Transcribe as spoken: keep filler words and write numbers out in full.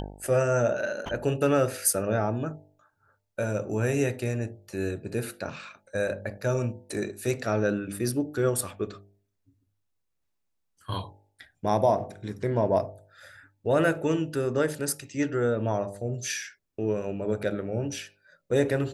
فكنت انا في ثانويه عامه، آه، وهي كانت آه، بتفتح اكونت فيك على الفيسبوك، هي وصاحبتها اه. مع بعض، الاتنين مع بعض. وانا كنت ضايف ناس كتير آه، ما اعرفهمش و- وما بكلمهمش، وهي كانت